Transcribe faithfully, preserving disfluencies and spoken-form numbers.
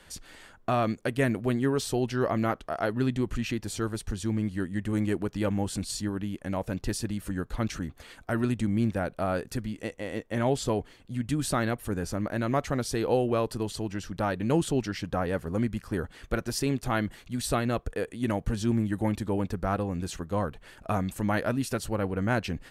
Um, again, when you're a soldier, I'm not, I really do appreciate the service, presuming you're you're doing it with the utmost sincerity and authenticity for your country. I really do mean that, uh, to be, and also you do sign up for this. I'm, and I'm not trying to say, oh, well, to those soldiers who died, no soldier should die ever. Let me be clear. But at the same time, you sign up, uh, you know, presuming you're going to go into battle in this regard. Um, from my, at least that's what I would imagine.